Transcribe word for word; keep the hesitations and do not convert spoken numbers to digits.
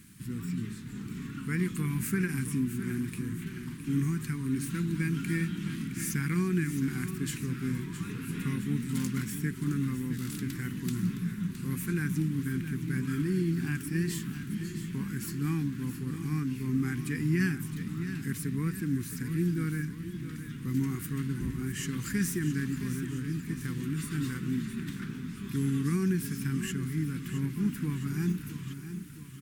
ولی غافل از این بودن که اونها توانسته بودن که سران اون ارتش را به طاغوت وابسته کنن و وابسته تر کنن. غافل از این بودن که بدنه این ارتش با اسلام، با قرآن، با مرجعیت ارتباط مستقیم داره و ما افراد واقعا شاخصی هم در این باره داریم که توانستن در اون دوران ستمشاهی و طاغوت واقعا